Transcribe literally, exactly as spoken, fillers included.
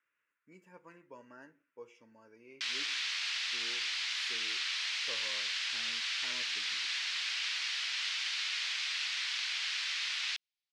می توانی با من با شماره یک دو سه چهار پنج تماس بگیرید.